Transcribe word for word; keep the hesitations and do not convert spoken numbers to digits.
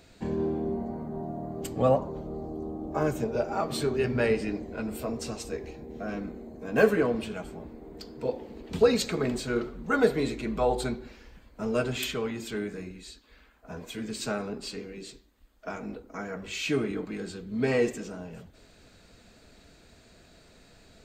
Well, I think they're absolutely amazing and fantastic, um, and every home should have one. But please come into Rimmer's Music in Bolton and let us show you through these and through the Silent series, and I am sure you'll be as amazed as I am.